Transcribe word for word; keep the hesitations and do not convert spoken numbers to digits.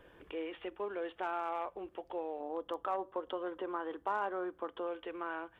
que este pueblo está un poco tocado por todo el tema del paro y por todo el tema